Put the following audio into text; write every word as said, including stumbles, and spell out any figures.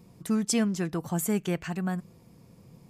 둘째 음절도 거세게 발음한